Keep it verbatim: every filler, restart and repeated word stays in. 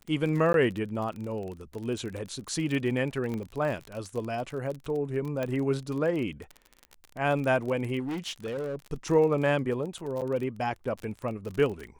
Even Murray did not know that the lizard had succeeded in entering the plant, as the latter had told him that he was delayed, and that when he reached there, a patrol and ambulance were already backed up in front of the building.